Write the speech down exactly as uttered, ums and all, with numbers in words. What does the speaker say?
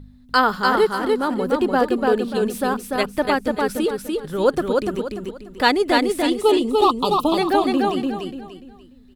మొదటి భాగంలోని హింస, రక్తపాతం చూసి రోత పుట్టింది. కానీ దాని సీక్వెల్ ఇంకా అద్భుతంగా ఉండింది.